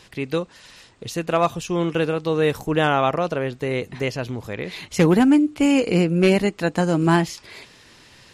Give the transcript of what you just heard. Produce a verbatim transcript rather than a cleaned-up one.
escrito. Este trabajo es un retrato de Julia Navarro a través de, de esas mujeres. Seguramente eh, me he retratado más